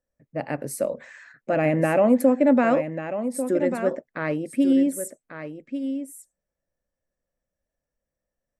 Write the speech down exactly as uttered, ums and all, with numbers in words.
the episode. But I am not only talking about I am not only talking students about with I E Ps, with I E Ps.